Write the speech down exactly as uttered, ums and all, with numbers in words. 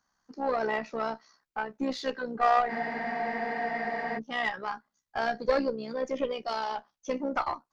部来说，呃，地势更高，天然吧。呃，比较有名的就是那个天空岛，